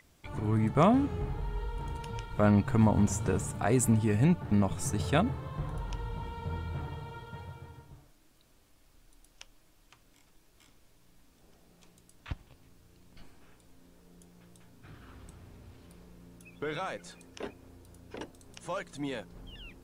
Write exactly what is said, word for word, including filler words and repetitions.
rüber. Dann können wir uns das Eisen hier hinten noch sichern. Bereit. Folgt mir.